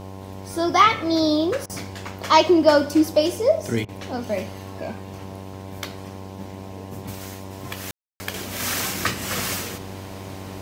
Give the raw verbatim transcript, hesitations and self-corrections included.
So that means I can go two spaces? Three. Oh, three. Okay.